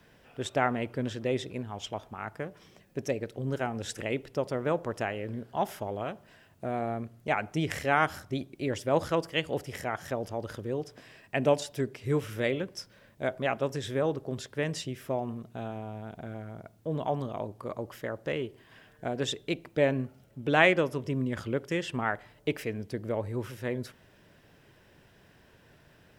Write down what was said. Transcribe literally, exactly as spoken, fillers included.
Dus daarmee kunnen ze deze inhaalslag maken. Betekent onderaan de streep dat er wel partijen nu afvallen... Uh, ja, die graag, die eerst wel geld kregen of die graag geld hadden gewild. En dat is natuurlijk heel vervelend. Uh, maar ja, dat is wel de consequentie van uh, uh, onder andere ook, uh, ook Fair Pay. Uh, dus ik ben blij dat het op die manier gelukt is, maar ik vind het natuurlijk wel heel vervelend.